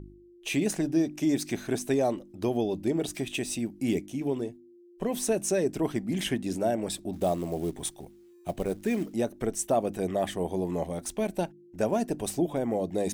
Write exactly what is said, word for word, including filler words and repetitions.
Чи є сліди київських християн до володимирських часів і які вони? Про все це і трохи більше дізнаємось у даному випуску. А перед тим, як представити нашого головного експерта, давайте послухаємо одне із